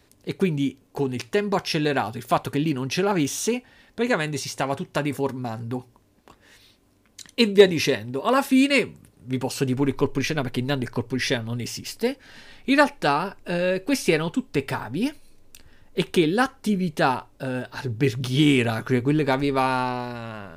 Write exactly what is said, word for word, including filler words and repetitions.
E quindi con il tempo accelerato, il fatto che lì non ce l'avesse, praticamente si stava tutta deformando. E via dicendo. Alla fine, vi posso dire pure il colpo di scena, perché intanto il colpo di scena non esiste. In realtà eh, questi erano tutte cavie, e che l'attività eh, alberghiera, cioè quelle che aveva